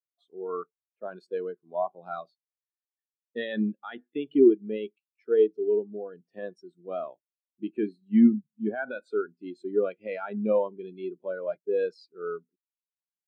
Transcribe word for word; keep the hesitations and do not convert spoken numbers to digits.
or trying to stay away from Waffle House. And I think it would make trades a little more intense as well, because you you have that certainty. So you're like, hey, I know I'm going to need a player like this, or